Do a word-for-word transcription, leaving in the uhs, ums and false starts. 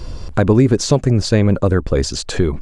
I believe it's something the same in other places too.